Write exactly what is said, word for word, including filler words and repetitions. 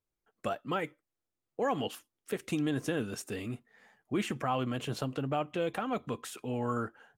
But Mike, we're almost fifteen minutes into this thing. We should probably mention something about uh, comic books or